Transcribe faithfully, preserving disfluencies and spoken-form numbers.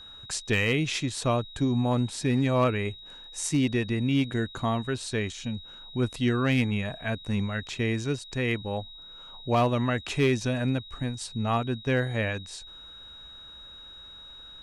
Next day she saw two Monsignori seated in eager conversation with Urania at the Marchesa's table, while the Marchesa and the prince nodded their heads.